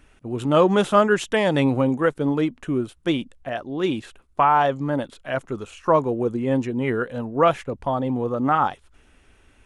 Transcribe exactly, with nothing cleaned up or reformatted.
There was no misunderstanding when Griffin leaped to his feet at least five minutes after the struggle with the engineer and rushed upon him with a knife.